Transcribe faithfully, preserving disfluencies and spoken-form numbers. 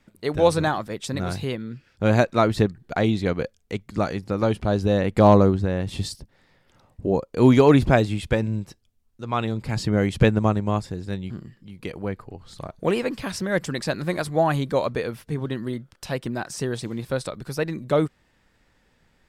It Damn. wasn't Arnautovic, then no. it was him. Like we said ages ago, but it, like those players there, Ighalo was there. It's just what all, you, all these players. You spend the money on Casemiro, you spend the money on Martinez, then you hmm. you get Weghorst. Like. Well, even Casemiro to an extent. I think that's why he got a bit of people didn't really take him that seriously when he first started because they didn't go.